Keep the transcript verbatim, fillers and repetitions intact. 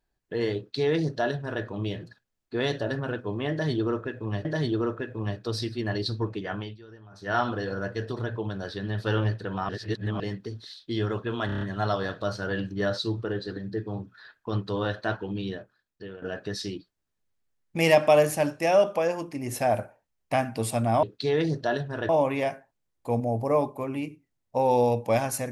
Eh, ¿qué vegetales me recomiendas? ¿Qué vegetales me recomiendas? Y yo creo que con estas, y yo creo que con esto sí finalizo porque ya me dio demasiada hambre. De verdad que tus recomendaciones fueron extremadamente excelentes y yo creo que mañana la voy a pasar el día súper excelente con, con toda esta comida. De verdad que sí. Mira, para el salteado puedes utilizar tanto ¿Qué vegetales me recomiendas? zanahoria como brócoli o puedes hacer